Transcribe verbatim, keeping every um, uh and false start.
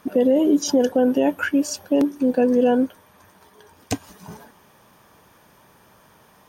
Mbere y'Ikinyarwanda ya Crispin Ngabirama.